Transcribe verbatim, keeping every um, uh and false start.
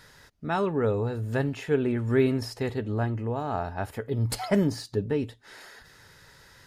Malraux eventually reinstated Langlois after intense debate.